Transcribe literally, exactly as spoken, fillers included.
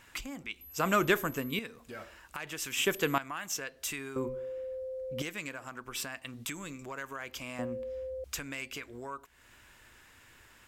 can be. Because I'm no different than you. Yeah. I just have shifted my mindset to giving it one hundred percent and doing whatever I can to make it work.